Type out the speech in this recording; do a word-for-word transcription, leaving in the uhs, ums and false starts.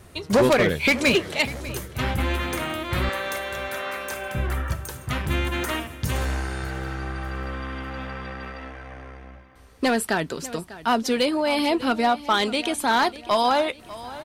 Go, Go for, for it. it. Hit me. Hit me. नमस्कार दोस्तों, आप जुड़े हुए हैं भव्या पांडे के साथ और